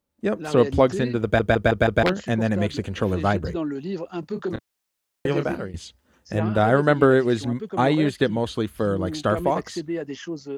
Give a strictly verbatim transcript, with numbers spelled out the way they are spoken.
Yep. La so it plugs into the ba- ba- ba- ba- battery, and then it makes the controller vibrate. Dans le livre, un peu comme regular batteries. And I remember it was I used it mostly for like Star Fox.